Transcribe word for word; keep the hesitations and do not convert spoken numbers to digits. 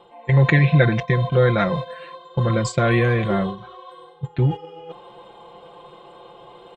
Tengo que vigilar el templo del agua, como la savia del agua. ¿Y tú?